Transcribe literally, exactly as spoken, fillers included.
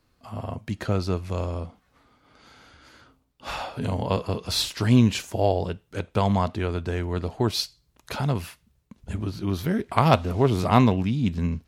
uh, because of uh, you know a, a strange fall at, at Belmont the other day, where the horse kind of it was it was very odd. The horse was on the lead and